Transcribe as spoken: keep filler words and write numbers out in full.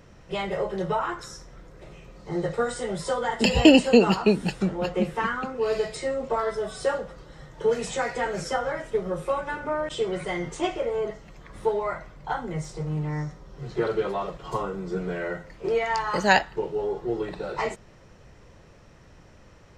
Began to open the box, and the person who sold that to them took off. And what they found were the two bars of soap. Police tracked down the seller through her phone number. She was then ticketed for a misdemeanor. There's got to be a lot of puns in there. Yeah. Is that? But we'll we'll leave that. I